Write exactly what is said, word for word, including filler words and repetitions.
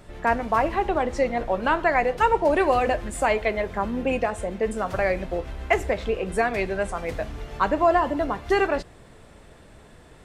കാരണം by heart പഠിച്ചു കഴിഞ്ഞാൽ ഒന്നാമത്തെ കാര്യം നമുക്ക് ഒരു വേർഡ് മിസ്സായി കഴിഞ്ഞാൽ കംപ്ലീറ്റ് ആ സെന്റൻസ് നമ്മുടെ കയ്യിൽ നിന്ന് പോകും, എസ്പെഷ്യലി എക്സാം എഴുതുന്ന സമയത്ത്. അതുപോലെ അതിന്റെ മറ്റൊരു പ്രശ്നം